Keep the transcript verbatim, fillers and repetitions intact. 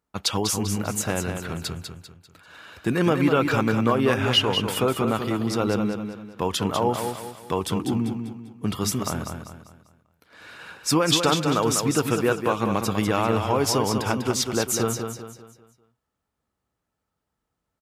Jahrtausenden erzählen könnte. Denn immer wieder kamen neue Herrscher und Völker nach Jerusalem, bauten auf, bauten um und rissen ein. So entstanden aus wiederverwertbarem Material Häuser und Handelsplätze,